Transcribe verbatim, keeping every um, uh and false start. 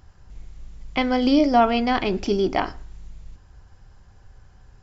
Emily Lorrayne and Tilda